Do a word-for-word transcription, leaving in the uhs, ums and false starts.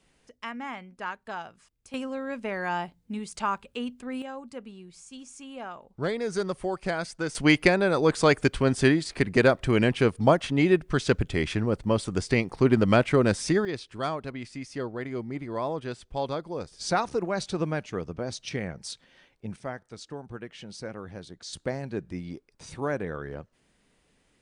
m n dot gov. Taylor Rivera, News Talk eight thirty W C C O. Rain is in the forecast this weekend, and it looks like the Twin Cities could get up to an inch of much-needed precipitation, with most of the state, including the metro, in a serious drought. W C C O radio meteorologist Paul Douglas. South and west of the metro, the best chance. In fact, the Storm Prediction Center has expanded the threat area